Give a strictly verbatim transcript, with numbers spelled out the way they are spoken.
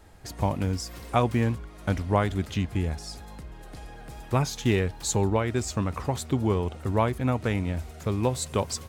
its partners Albion and Ride with G P S. Last year saw riders from across the world arrive in Albania for Lost Dots